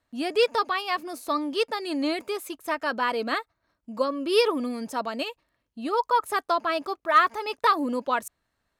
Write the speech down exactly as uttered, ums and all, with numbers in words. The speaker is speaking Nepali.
यदि तपाईँ आफ्नो सङ्गीत अनि नृत्य शिक्षाका बारेमा गम्भीर हुनुहुन्छ भने यो कक्षा तपाईँको प्राथमिकता हुनुपर्छ।